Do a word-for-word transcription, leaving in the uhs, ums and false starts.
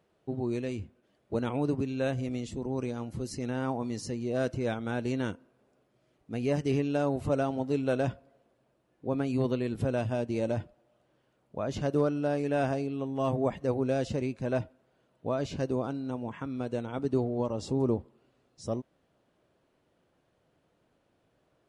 ونتوب إليه ونعوذ بالله من شرور أنفسنا ومن سيئات أعمالنا من يهده الله فلا مضل له ومن يضلل فلا هادي له وأشهد أن لا إله إلا الله وحده لا شريك له وأشهد أن محمدا عبده ورسوله صلى